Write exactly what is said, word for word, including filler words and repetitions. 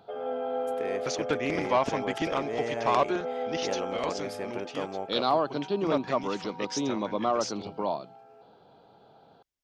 Das Unternehmen war von Beginn an profitabel, nicht börsennotiert. In our continuing coverage of the theme of Americans abroad,